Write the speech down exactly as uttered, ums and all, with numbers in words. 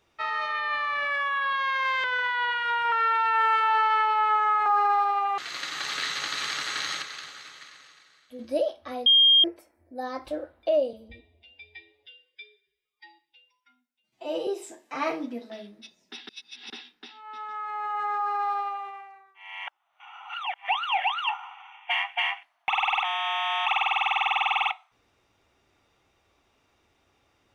Today I learned letter A. A is ambulance.